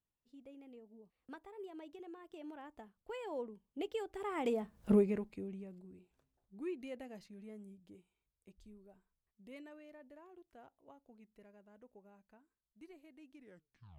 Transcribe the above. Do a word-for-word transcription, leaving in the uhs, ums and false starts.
Ihinda inene ũguo. Matarania maingĩ nĩ make mũrata. Kwĩ ũru? Nĩkĩ ũtararĩa? Rwĩgĩ rũkĩũria Ngui. Ngui ndiendaga ciũria nyingĩ. Ĩkiuga, ndĩna wĩra ndĩraruta wa kũgitĩra gathandũkũ gaka. Ndirĩ hĩndĩ ingĩrĩa